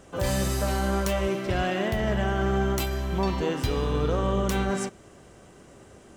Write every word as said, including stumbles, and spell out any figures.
Aperta vecchia era, un tesoro nascosto.